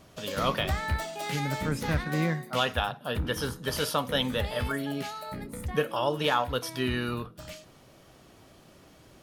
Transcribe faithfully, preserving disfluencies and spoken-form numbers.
of the year. Okay. Game of the first half of the year. I like that. Uh, this is this is something that every that all the outlets do.